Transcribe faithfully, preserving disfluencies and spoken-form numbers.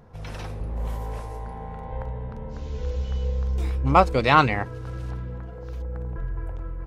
I'm about to go down there.